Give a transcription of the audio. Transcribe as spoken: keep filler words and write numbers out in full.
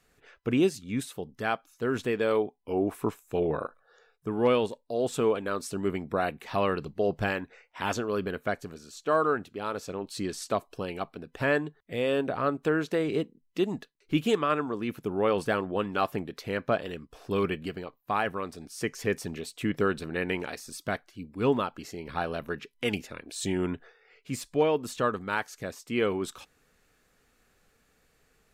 but he is useful depth. Thursday, though, oh for four. The Royals also announced they're moving Brad Keller to the bullpen. Hasn't really been effective as a starter, and to be honest, I don't see his stuff playing up in the pen. And on Thursday, it didn't. He came on in relief with the Royals down one nothing to Tampa and imploded, giving up five runs and six hits in just two-thirds of an inning. I suspect he will not be seeing high leverage anytime soon. He spoiled the start of Max Castillo, who was